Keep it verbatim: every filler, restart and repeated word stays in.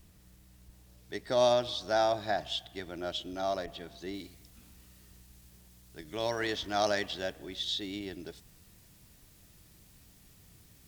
because thou hast given us knowledge of thee, the glorious knowledge that we see in the